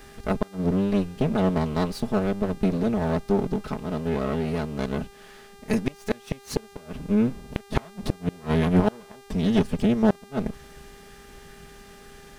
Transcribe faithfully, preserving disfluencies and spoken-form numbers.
att man ändå ligger med någon annan, så har jag bara bilden av att då, då kan man ändå göra det igen. Eller visst, en kyss eller så här. Mm, det kan kan vi göra igen. Vi har allting i, för kan ju mörda människor.